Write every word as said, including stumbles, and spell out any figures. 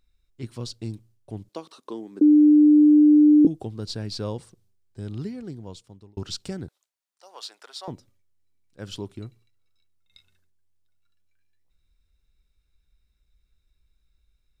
Ik was in contact gekomen met... Hoe komt dat zij zelf de leerling was van Dolores Cannon? Dat was interessant. Even een slokje hoor.